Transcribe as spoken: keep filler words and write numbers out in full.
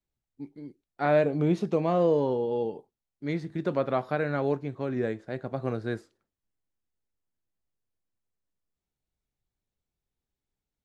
Mm, mm, A ver, me hubiese tomado, me hubiese inscrito para trabajar en una Working Holiday, ¿sabes? Capaz conoces.